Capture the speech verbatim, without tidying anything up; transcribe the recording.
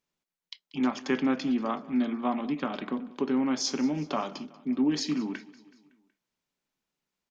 In alternativa, nel vano di carico potevano essere montati due siluri.